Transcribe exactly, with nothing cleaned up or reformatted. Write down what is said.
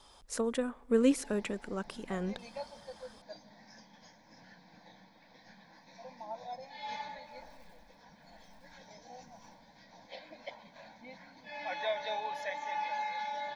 Soldier, release Odra the Lucky End.